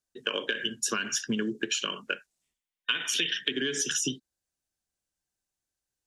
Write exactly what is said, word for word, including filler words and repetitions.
Tage in zwanzig Minuten gestanden. Herzlich begrüße ich Sie